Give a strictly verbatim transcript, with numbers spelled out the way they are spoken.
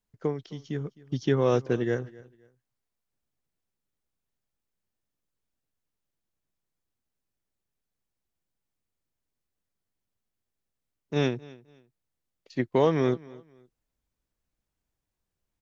Como que que, que, que rola, tá ligado? Hum, se come?